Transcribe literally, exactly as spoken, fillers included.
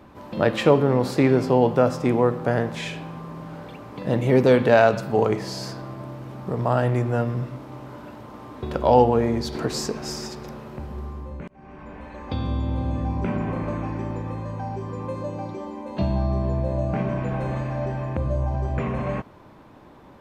My children will see this old dusty workbench and hear their dad's voice reminding them to always persist.